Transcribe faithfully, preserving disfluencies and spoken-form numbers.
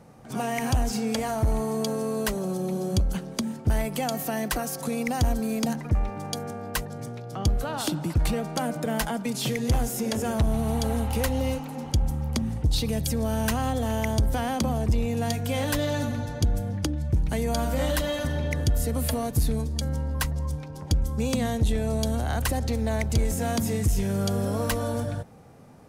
My Hajia, oh, my girl fine past Queen Amina. She be Cleopatra, I be Julius Caesar. She get you a holla, fine body like Ellen. Are you available? Say before two. Me and you, after dinner, dessert is you.